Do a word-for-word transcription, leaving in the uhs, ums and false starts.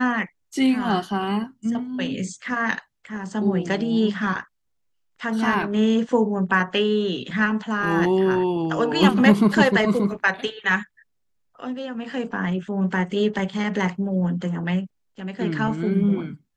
ากค่ะจริงเหรอคะอืสเปมซค่ะค่ะสโอ้มุยก็ดีค่ะพังงานนี่ค่ะฟูลมูนปาร์ตี้ห้ามพลาโอ้ ดค่ะแต่อ้นก็ยังไม่เคยไปฟูลมูนปาร์ตี้นะอ้นก็ยังไม่เคยไปฟูลมูนปาร์ตี้ไปแค่แบล็กมูนแต่ยังไม่ยังไม่เคอืยเข้าฟูลมูนม